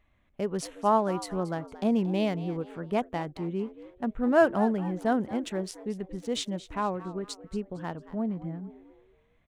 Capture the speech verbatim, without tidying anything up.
It was folly to elect any man who would forget that duty and promote only his own interests through the position of power to which the people had appointed him.